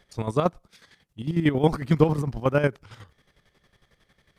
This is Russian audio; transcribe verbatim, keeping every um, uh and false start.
назад, и он каким-то образом попадает